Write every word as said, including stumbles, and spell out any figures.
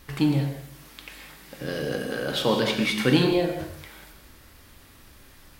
Tinha uh, só dois quilos de farinha,